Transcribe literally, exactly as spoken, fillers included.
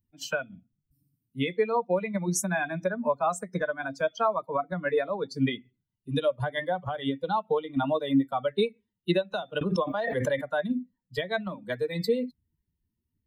ఏపీలో పోలింగ్ ముగిసిన అనంతరం ఒక ఆసక్తికరమైన చర్చ ఒక వర్గం మీడియాలో వచ్చింది. ఇందులో భాగంగా భారీ ఎత్తున పోలింగ్ నమోదైంది కాబట్టి ఇదంతా ప్రభుత్వంపై వ్యతిరేకత అని, జగన్ను గద్దెదించి